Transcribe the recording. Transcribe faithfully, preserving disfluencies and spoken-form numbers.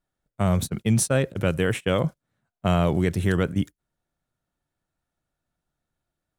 um, some insight about their show. Uh, we get to hear about the